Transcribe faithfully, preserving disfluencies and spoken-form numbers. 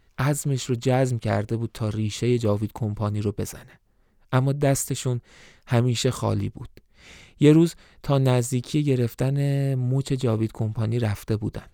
عزمش رو جزم کرده بود تا ریشه جاوید کمپانی رو بزنه. اما دستشون همیشه خالی بود. یه روز تا نزدیکی گرفتن مچ جاوید کمپانی رفته بودن.